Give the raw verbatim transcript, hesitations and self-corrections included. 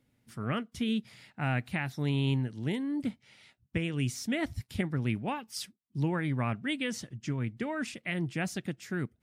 Ferranti, uh, Kathleen Lind, Bailey Smith, Kimberly Watts, Lori Rodriguez, Joy Dorsch, and Jessica Troop.